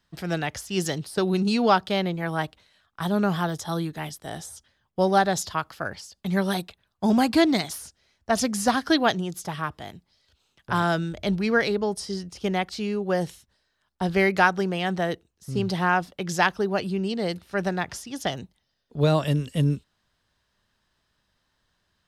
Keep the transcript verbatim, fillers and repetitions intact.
for the next season. So when you walk in and you're like, I don't know how to tell you guys this. Well, let us talk first. And you're like, oh my goodness, that's exactly what needs to happen. Right. Um, and we were able to, to connect you with a very godly man that seemed mm. to have exactly what you needed for the next season. Well, and, and